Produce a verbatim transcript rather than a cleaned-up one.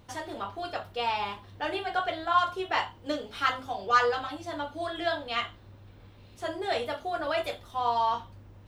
ฉันถึงมาพูดกับแกแล้วนี่มันก็เป็นรอบที่แบบหนึ่งพันของวันแล้วมั้งที่ฉันมาพูดเรื่องเนี้ยฉันเหนื่อยที่จะพูดนะเว้ยเจ็บคอ